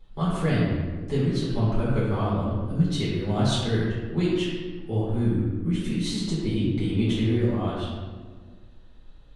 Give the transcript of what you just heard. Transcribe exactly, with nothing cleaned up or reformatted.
My friend, there is upon Pocock Island a materialized spirit, which, or who, refuses to be dematerialized.